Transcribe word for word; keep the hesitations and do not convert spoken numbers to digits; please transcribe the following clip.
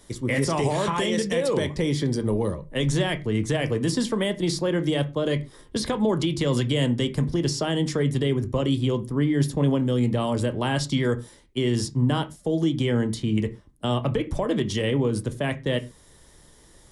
With it's a hard highest thing to do. Expectations in the world. Exactly, exactly. This is from Anthony Slater of The Athletic. Just a couple more details. Again, they complete a sign-and trade today with Buddy Hield, three years, twenty-one million dollars. That last year is not fully guaranteed. Uh, a big part of it, Jay, was the fact that